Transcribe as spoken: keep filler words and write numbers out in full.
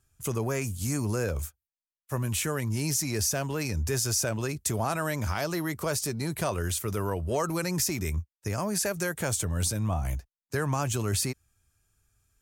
for the way you live. From ensuring easy assembly and disassembly to honoring highly requested new colors for their award-winning seating, they always have their customers in mind. Their modular seat